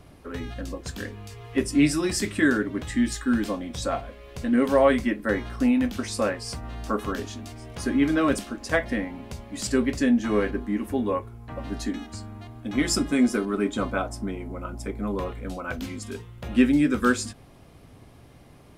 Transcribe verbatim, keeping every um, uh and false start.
really, it looks great. It's easily secured with two screws on each side, and overall you get very clean and precise perforations. So even though it's protecting, you still get to enjoy the beautiful look of the tubes. And here's some things that really jump out to me when I'm taking a look and when I've used it. Giving you the versatility